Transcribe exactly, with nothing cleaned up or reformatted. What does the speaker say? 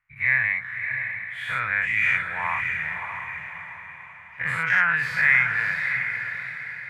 beginning so that you should walk. It's not saying this.